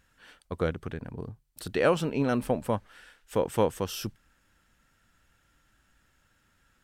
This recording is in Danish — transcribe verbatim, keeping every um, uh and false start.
at gøre det på den her måde. Så det er jo sådan en eller anden form for, for, for, for